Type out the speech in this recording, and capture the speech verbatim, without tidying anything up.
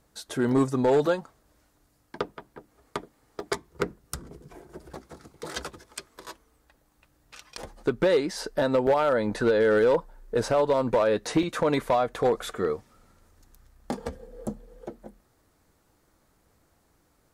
So to remove the molding, the base and the wiring to the aerial is held on by a T twenty-five torque screw.